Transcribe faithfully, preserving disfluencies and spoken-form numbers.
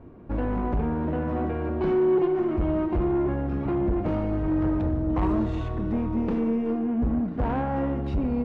Aşk dediğin belki